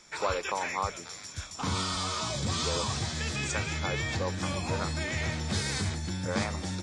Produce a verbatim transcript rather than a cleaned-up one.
That's why they call him Hodges. They desensitize themselves from it. They're not people. They're animals.